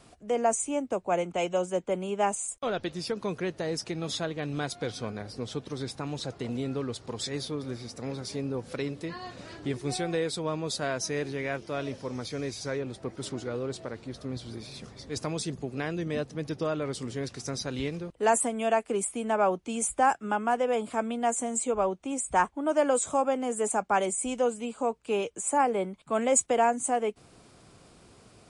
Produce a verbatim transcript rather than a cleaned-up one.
de las ciento cuarenta y dos detenidas. La petición concreta es que no salgan más personas. Nosotros estamos atendiendo los procesos, les estamos haciendo frente y en función de eso vamos a hacer llegar toda la información necesaria a los propios juzgadores para que ellos tomen sus decisiones. Estamos impugnando inmediatamente todas las resoluciones que están saliendo. La señora Cristina Bautista, mamá de Benjamín Asensio Bautista, uno de los jóvenes desaparecidos, dijo que salen con la esperanza de